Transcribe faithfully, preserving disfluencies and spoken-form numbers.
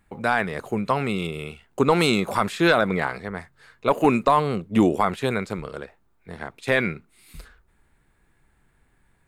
ได้เนี่ยคุณต้องมีคุณต้องมีความเชื่ออะไรบางอย่างใช่ไหมแล้วคุณต้องอยู่ความเชื่อนั้นเสมอเลยนะครับเช่น